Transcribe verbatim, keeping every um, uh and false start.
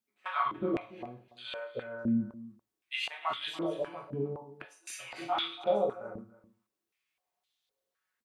Genau. Ähm, ich denke mal, das ist so.